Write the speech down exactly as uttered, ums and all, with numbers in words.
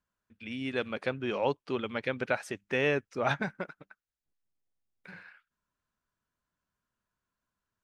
ليه لما كان بيعط ولما كان بتاع ستات و...